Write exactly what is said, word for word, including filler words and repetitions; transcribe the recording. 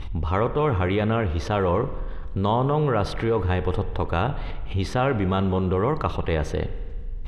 ভাৰতৰ হাৰিয়ানাৰ হিছাৰৰ ন নং ৰাষ্ট্ৰীয় ঘাইপথত থকা হিছাৰ বিমানবন্দৰৰ কাষতে আছে।